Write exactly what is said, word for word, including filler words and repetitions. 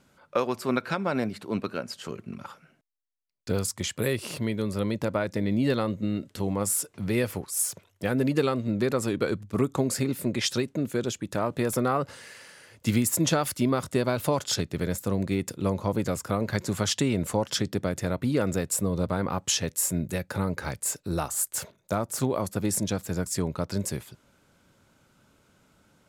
Eurozone kann man ja nicht unbegrenzt Schulden machen. Das Gespräch mit unserem Mitarbeiter in den Niederlanden, Thomas Wehrfuss. Ja, in den Niederlanden wird also über Überbrückungshilfen gestritten für das Spitalpersonal. Die Wissenschaft, die macht derweil Fortschritte, wenn es darum geht, Long-Covid als Krankheit zu verstehen. Fortschritte bei Therapieansätzen oder beim Abschätzen der Krankheitslast. Dazu aus der Wissenschaftsredaktion Katrin Zöffel.